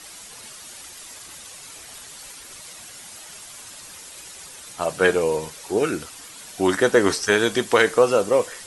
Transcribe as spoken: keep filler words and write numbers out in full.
Ah, pero cool. Cool que te guste ese tipo de cosas, bro.